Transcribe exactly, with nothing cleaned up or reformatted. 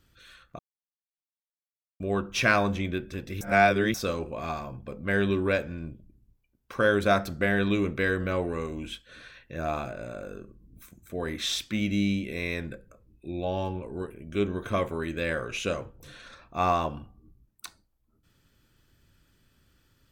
uh, more challenging to, to, to hit either. So, um, but Mary Lou Retton, prayers out to Mary Lou and Barry Melrose uh, for a speedy and long, re- good recovery there. So, um,